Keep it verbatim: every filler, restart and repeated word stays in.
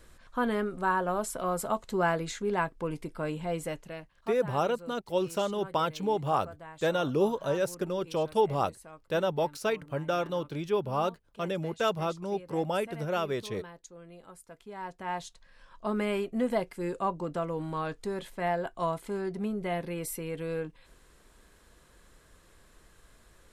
hanem válasz az aktuális világpolitikai helyzetre. તે ભારતના કોલસાનો પાંચમો ભાગ, તેના લોહ અયસ્કનો ચોથો ભાગ, તેના બોક્સાઇટ ભંડારનો ત્રીજો ભાગ અને મોટા ભાગનું ક્રોમાઇટ ધરાવે છે. azt a kiáltást, amely növekvő aggodalommal tör fel a föld minden részéről.